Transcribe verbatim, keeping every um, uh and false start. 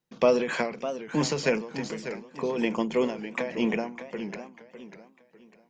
Padre Hart, un sacerdote británico, le encontró una beca Ingram.